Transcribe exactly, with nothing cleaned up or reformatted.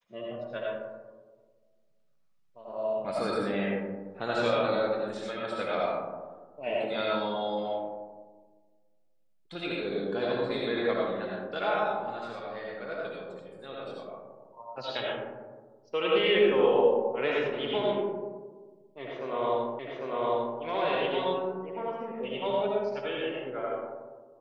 はい。まあそうですね。話は長くなってしまいましたが、本当にあはい。のとにかく外国人ウェルカムになったら、お話は早いかなって思ってるんですね、私は。確かに。それで言うと、あれですね、日本、なんかその、今まで日本、日本人って日本語しか喋れない人が